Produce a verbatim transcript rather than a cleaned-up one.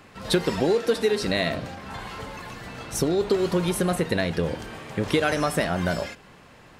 ちょっとぼーっとしてるしね、相当研ぎ澄ませてないと避けられません、あんなの。